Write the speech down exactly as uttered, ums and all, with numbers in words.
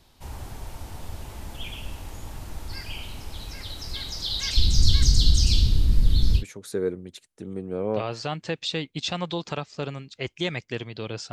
Çok severim. Hiç gittim bilmiyorum ama. Gaziantep şey İç Anadolu taraflarının etli yemekleri miydi orası?